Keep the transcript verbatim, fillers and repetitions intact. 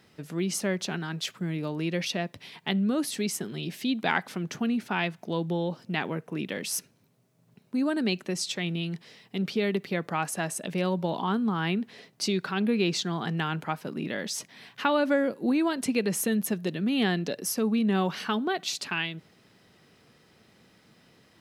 research on entrepreneurial leadership, and most recently, feedback from twenty-five global network leaders. We want to make this training and peer-to-peer process available online to congregational and nonprofit leaders. However, we want to get a sense of the demand so we know how much time